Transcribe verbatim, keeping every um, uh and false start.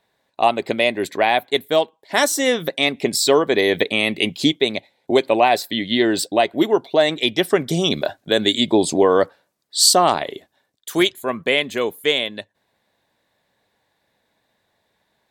on the Commanders draft. It felt passive and conservative and in keeping with the last few years, like we were playing a different game than the Eagles were. Sigh. Tweet from Banjo Finn.